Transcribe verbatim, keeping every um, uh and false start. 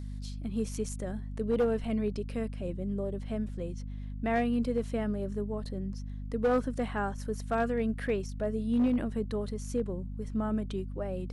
and his sister, the widow of Henry de Kirkhaven, Lord of Hemfleet, marrying into the family of the Wottons, the wealth of the house was farther increased by the union of her daughter Sybil with Marmaduke Wade.